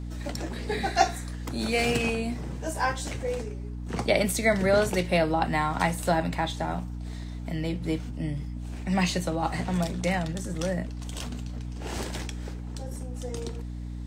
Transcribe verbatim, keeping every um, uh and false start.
Yay. That's actually crazy. Yeah, Instagram Reels, they pay a lot now. I still haven't cashed out. And they, they, mm, my shit's a lot. I'm like, damn, this is lit.